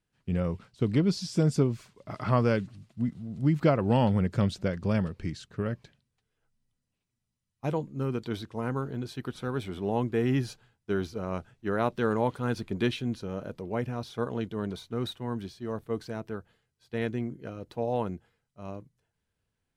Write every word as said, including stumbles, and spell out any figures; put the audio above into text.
You know, so give us a sense of how that we, we've got it wrong when it comes to that glamour piece, correct? I don't know that there's a glamour in the Secret Service. There's long days. There's uh, you're out there in all kinds of conditions. Uh, at the White House, certainly during the snowstorms, you see our folks out there standing uh, tall. And uh,